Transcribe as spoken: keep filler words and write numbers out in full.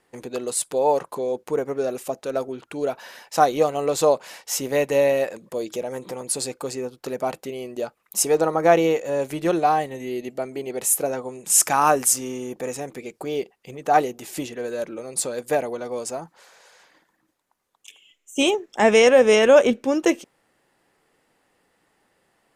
esempio dello sporco, oppure proprio dal fatto della cultura. Sai, io non lo so, si vede, poi chiaramente non so se è così da tutte le parti in India, si vedono magari eh, video online di, di bambini per strada con scalzi, per esempio, che qui in Italia è difficile vederlo, non so, è vera quella cosa? Sì, è vero, è vero. Il punto è che